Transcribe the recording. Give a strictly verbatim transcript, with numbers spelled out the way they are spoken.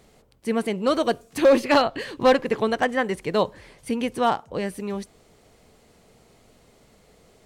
すいません、喉が調子が悪くてこんな感じなんですけど、先月はお休みをし